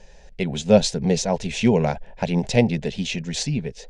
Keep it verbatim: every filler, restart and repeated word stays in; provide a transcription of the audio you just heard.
It was thus that Miss Altifiorla had intended that he should receive it.